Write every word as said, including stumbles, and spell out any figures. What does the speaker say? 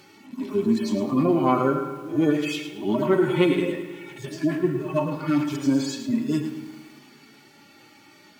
It produced molten in the water, which Lord hated. It affected the public consciousness and it